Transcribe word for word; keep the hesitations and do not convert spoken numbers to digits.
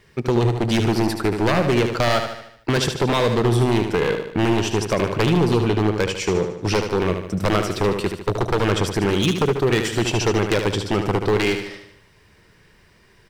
логіку дій грузинської влади, яка начебто мала би розуміти нинішній стан України з огляду на те, що вже понад дванадцять років окупована частина її території, якщо точніше одна п'ята частина території.